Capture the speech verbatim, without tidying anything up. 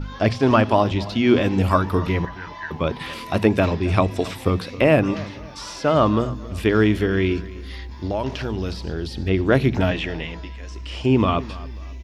I extend my apologies to you and the hardcore gamer, but I think that'll be helpful for folks. And some very, very long-term listeners may recognize your name because it came up